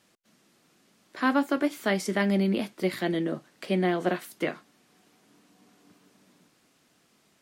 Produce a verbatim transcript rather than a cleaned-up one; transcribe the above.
Pa fath o bethau sydd angen i ni edrych arnyn nhw cyn ailddrafftio?